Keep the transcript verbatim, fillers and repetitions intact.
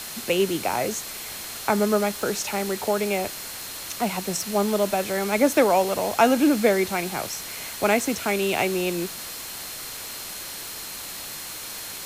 baby, guys. I remember my first time recording it. I had this one little bedroom. I guess they were all little. I lived in a very tiny house. When I say tiny, I mean